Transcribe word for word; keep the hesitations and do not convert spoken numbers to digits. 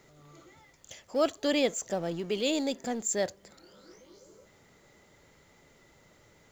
хор турецкого юбилейный концерт